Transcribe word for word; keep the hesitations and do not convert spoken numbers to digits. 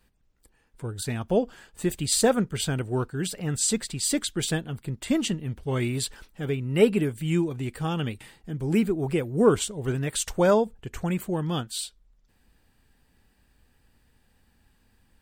For example, fifty-seven percent of workers and sixty-six percent of contingent employees have a negative view of the economy and believe it will get worse over the next twelve to twenty-four months.